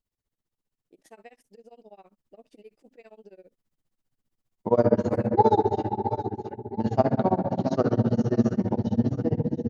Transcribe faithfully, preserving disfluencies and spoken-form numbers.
Il traverse deux endroits, donc il est coupé en deux. Ouais, mais ça, mais ça compte qu'il soit divisé, c'est continuité.